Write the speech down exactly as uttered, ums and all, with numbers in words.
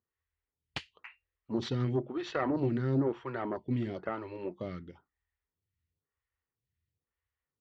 musanvu kubisaamu munaana ofuna amakumi ataano mu mukaaga.